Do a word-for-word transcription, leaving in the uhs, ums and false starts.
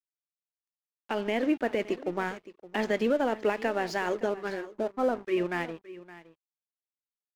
El nervi patètic humà es deriva de la placa basal del mesentoma a l'embrionari.